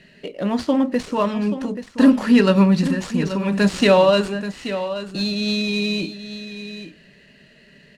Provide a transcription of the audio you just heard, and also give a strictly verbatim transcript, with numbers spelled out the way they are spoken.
Eu não sou uma pessoa muito uma pessoa tranquila, vamos dizer assim. Eu sou muito ansiosa. Muito ansiosa e